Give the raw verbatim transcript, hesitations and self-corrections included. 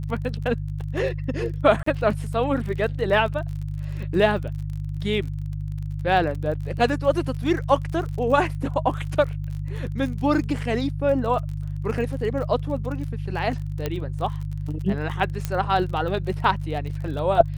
فانت فانت بتصور بجد لعبه لعبه جيم فعلا ده خدت وقت تطوير اكتر ووقت اكتر من برج خليفه، اللي هو برج خليفه تقريبا اطول برج في العالم تقريبا، صح؟ يعني انا لحد الصراحه المعلومات بتاعتي يعني، فاللي هو